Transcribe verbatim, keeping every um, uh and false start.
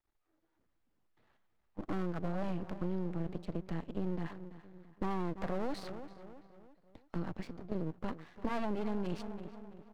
nggak uh, boleh, pokoknya nggak boleh diceritain dah. Nah terus uh, apa sih tadi lupa. Nah yang di Indonesia